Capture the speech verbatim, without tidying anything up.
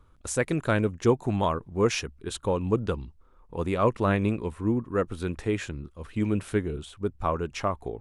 A second kind of Jokumar worship is called Muddam, or the outlining of rude representation of human figures with powdered charcoal.